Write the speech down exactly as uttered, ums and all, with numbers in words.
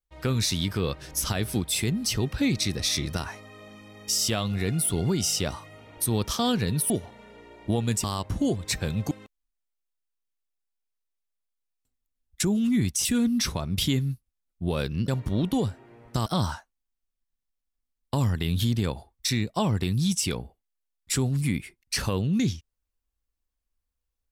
更是一个财富全球配置的时代。想人所未想，做他人做，我们打破成功。中越宣传篇，文将不断答案。二零一六至二零一九，中越成立。